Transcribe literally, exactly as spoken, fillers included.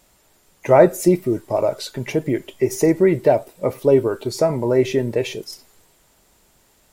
Dried seafood products contribute a savory depth of flavor to some Malaysian dishes.